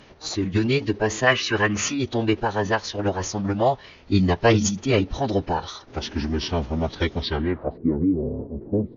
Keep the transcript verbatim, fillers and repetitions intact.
Ce Lyonnais de passage sur Annecy est tombé par hasard sur le rassemblement et il n'a pas hésité à y prendre part. Parce que je me sens vraiment très concerné par ce qui arrive en France.